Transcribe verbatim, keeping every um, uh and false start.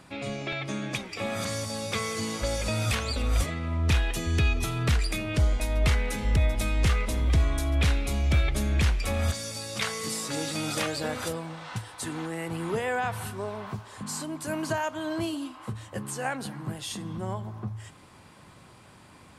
Decisions as I go to anywhere I flow. Sometimes I believe, at times I'm rational.